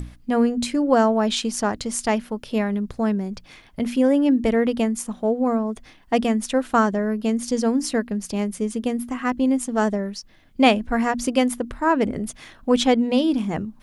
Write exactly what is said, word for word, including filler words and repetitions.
knowing too well why she sought to stifle care and employment, and feeling embittered against the whole world, against her father, against his own circumstances, against the happiness of others, nay, perhaps against the providence which had made him